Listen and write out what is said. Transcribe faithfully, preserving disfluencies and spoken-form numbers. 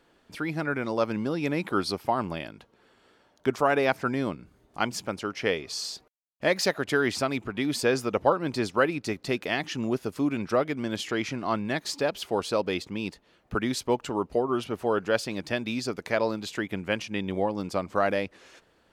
three hundred eleven million acres of farmland. Good Friday afternoon. I'm Spencer Chase. Ag Secretary Sonny Perdue says the department is ready to take action with the Food and Drug Administration on next steps for cell-based meat. Perdue spoke to reporters before addressing attendees of the Cattle Industry Convention in New Orleans on Friday.